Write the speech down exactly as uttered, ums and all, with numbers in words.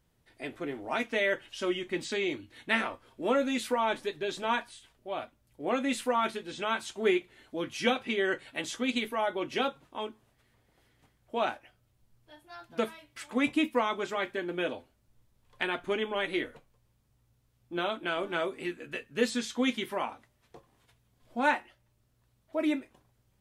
and put him right there so you can see him. Now, one of these frogs that does not, what? One of these frogs that does not squeak will jump here, and Squeaky Frog will jump on, what? That's not the, the right Squeaky Frog was right there in the middle, and I put him right here. No, no, no. This is Squeaky Frog. What? What do you mean?